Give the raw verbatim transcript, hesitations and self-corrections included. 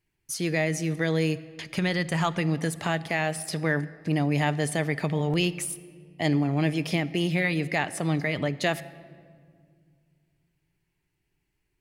So you guys, you've really committed to helping with this podcast where, you know, we have this every couple of weeks. And when one of you can't be here, you've got someone great like Jeff